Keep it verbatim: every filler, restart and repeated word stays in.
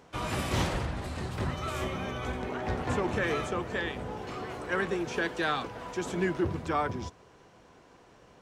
It's okay, it's okay. Everything checked out. Just a new group of Dodgers.